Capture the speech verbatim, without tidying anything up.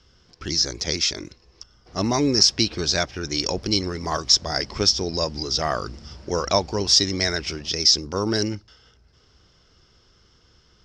presentation. Among the speakers after the opening remarks by Crystal Love Lazard were Elk Grove City Manager Jason Berman,